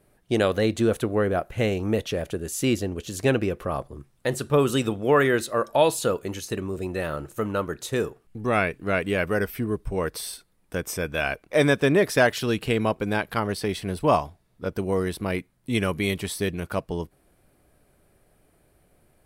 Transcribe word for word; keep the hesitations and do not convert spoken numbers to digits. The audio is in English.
you know, they do have to worry about paying Mitch after this season, which is going to be a problem. And supposedly the Warriors are also interested in moving down from number two. Right, right. Yeah, I've read a few reports that said that. And that the Knicks actually came up in that conversation as well, that the Warriors might, you know, be interested in a couple of